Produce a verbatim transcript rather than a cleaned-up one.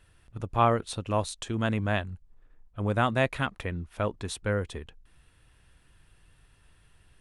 For the pirates had lost too many men, and without their captain felt dispirited.